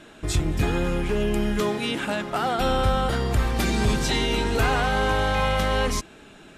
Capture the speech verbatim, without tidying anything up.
情的人容易害怕，一路进来。